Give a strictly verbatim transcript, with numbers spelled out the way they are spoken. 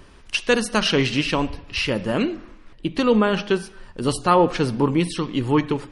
czterysta sześćdziesiąt siedem i tylu mężczyzn zostało przez burmistrzów i wójtów